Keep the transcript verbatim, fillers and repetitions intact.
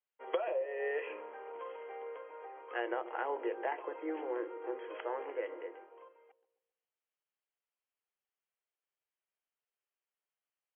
Bye. And I'll get back with you once the song has ended.